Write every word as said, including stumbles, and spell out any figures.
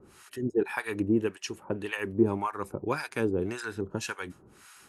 تنزل حاجة جديدة بتشوف حد لعب بيها مرّة ف وهكذا، نزلت الخشبة ج